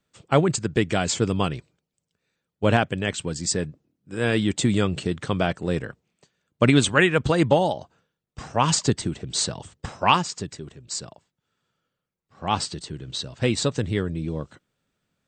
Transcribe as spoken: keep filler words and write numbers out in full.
I went to the big guys for the money. What happened next was he said, eh, you're too young, kid. Come back later. But he was ready to play ball. Prostitute himself. Prostitute himself. Prostitute himself. Hey, something here in New York.